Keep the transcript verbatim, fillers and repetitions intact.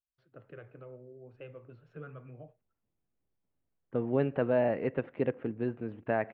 تفكيرك كده وسايبها بس- سايبها المجموع. طب وانت بقى ايه تفكيرك في البيزنس بتاعك